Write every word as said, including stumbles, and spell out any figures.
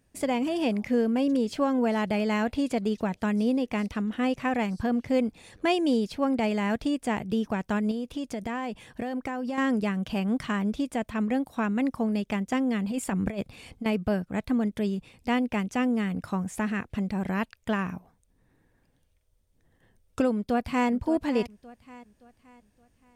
แสดงให้เห็นคือไม่มีช่วงเวลาใดแล้วที่จะดีกว่าตอนนี้ในการทำให้ค่าแรงเพิ่มขึ้นไม่มีช่วงใดแล้วที่จะดีกว่าตอนนี้ที่จะได้เริ่มก้าวย่างอย่างแข็งขันที่จะทำเรื่องความมั่นคงในการจ้างงานให้สำเร็จนายเบิร์กรัฐมนตรีด้านการจ้างงานของสหพันธรัฐกล่าวกลุ่มตัวแทนผู้ผลิต